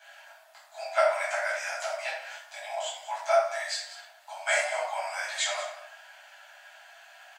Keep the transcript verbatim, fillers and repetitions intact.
cumpla con esta calidad también. Tenemos importantes convenios con la Dirección